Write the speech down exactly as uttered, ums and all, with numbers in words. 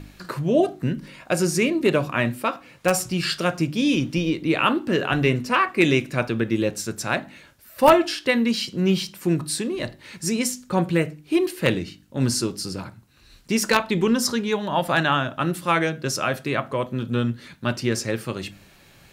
Quoten, also sehen wir doch einfach, dass die Strategie, die die Ampel an den Tag gelegt hat über die letzte Zeit, vollständig nicht funktioniert. Sie ist komplett hinfällig, um es so zu sagen. Dies gab die Bundesregierung auf eine Anfrage des AfD-Abgeordneten Matthias Helfferich